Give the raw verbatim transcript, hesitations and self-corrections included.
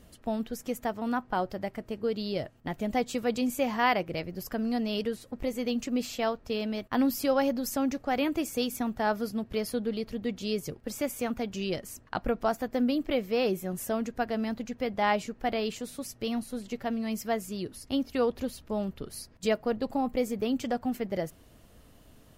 os pontos que estavam na pauta da categoria. Na tentativa de encerrar a greve dos caminhoneiros, o presidente Michel Temer anunciou a redução de quarenta e seis centavos no preço do litro do diesel por sessenta dias. A proposta também prevê a isenção de pagamento de pedágio para eixos suspensos de caminhões vazios, entre outros pontos. De acordo com o presidente da Confederação